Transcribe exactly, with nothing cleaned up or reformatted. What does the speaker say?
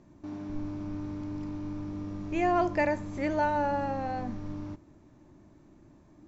Фиалка расцвела.